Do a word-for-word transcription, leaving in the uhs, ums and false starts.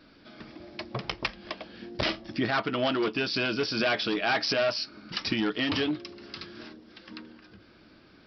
If you happen to wonder what this is, this is actually access to your engine.